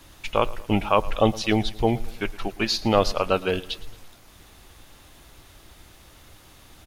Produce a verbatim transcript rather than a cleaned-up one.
Stadt und Hauptanziehungspunkt für Touristen aus aller Welt.